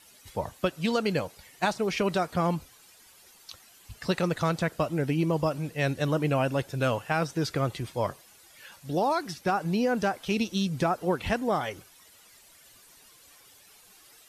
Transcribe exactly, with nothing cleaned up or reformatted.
far. But you let me know. ask noah show dot com. Click on the contact button or the email button and, and let me know. I'd like to know. Has this gone too far? blogs dot neon dot k d e dot org. Headline.